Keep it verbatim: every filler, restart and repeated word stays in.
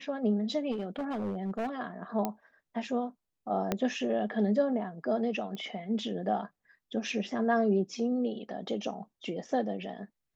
说你们这里有多少个员工啊？然后他说呃就是可能就两个那种全职的，就是相当于经理的这种角色的人，